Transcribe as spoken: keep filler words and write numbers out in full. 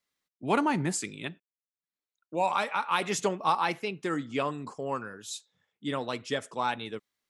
What am I missing, Ian? Well, I I just don't. I think they're young corners, you know, like Jeff Gladney, the